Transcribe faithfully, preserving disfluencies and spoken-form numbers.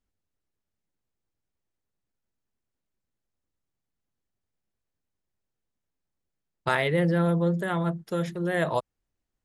বাইরে যাওয়া বলতে আমার তো আসলে